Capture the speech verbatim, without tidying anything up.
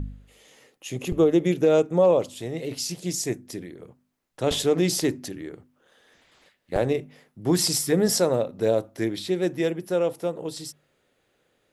Çünkü böyle bir dayatma var. Seni eksik hissettiriyor. Taşralı hissettiriyor. Yani bu sistemin sana dayattığı bir şey ve diğer bir taraftan o sistem